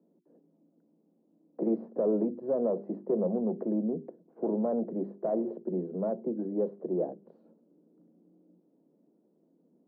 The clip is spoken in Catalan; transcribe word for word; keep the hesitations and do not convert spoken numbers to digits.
Cristal·litza en el sistema monoclínic formant cristalls prismàtics i estriats.